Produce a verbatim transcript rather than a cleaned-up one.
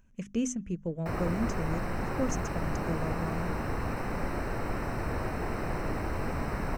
If decent people won't go into it, of course it's bound to go that way.